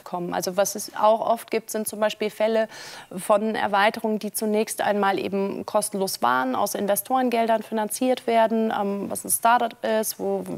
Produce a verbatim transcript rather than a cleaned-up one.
kommen. Also was es auch oft gibt, sind zum Beispiel Fälle von Erweiterungen, die zunächst einmal eben kostenlos waren, aus Investorengeldern finanziert werden, ähm, was ein Startup ist, wo